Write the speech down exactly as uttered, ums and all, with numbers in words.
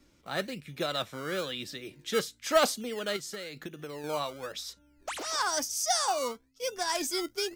I think you got off real easy. Just trust me when I say it could have been a lot worse. Oh, so you guys didn't think